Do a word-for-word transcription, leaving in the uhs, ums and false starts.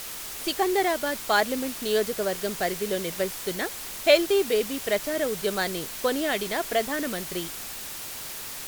సికందరాబాద్ parliament నియోజకవర్గం పరిధిలో నిర్వహిస్తున్న హెల్దీ బేబీ ప్రచార ఉద్యమాన్ని కొనియాడిన ప్రధానమంత్రి